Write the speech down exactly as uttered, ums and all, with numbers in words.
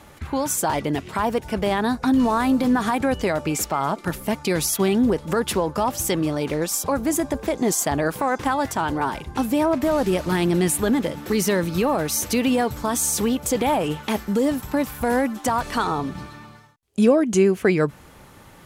Poolside in a private cabana, unwind in the hydrotherapy spa, perfect your swing with virtual golf simulators, or visit the fitness center for a Peloton ride. Availability at Langham is limited. Reserve your Studio Plus suite today at live preferred dot com. You're due for your